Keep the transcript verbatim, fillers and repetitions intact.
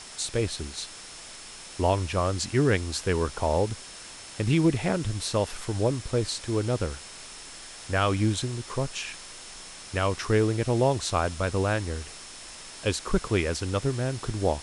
spaces. Long John's earrings, they were called, and he would hand himself from one place to another, now using the crutch, now trailing it alongside by the lanyard, as quickly as another man could walk.